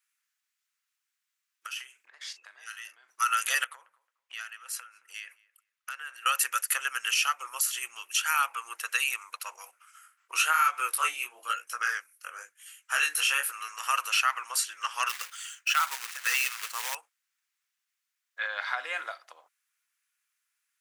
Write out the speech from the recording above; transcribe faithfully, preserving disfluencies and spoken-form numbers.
ماشي. ماشي تمام يعني تمام. ما انا جاي لك اهو. يعني مثلا ايه، انا دلوقتي بتكلم ان الشعب المصري م- شعب متدين بطبعه، وشعب طيب وغ... تمام تمام. هل انت شايف ان النهارده الشعب المصري النهارده شعب متدين بطبعه؟ آه، حاليا لا طبعا.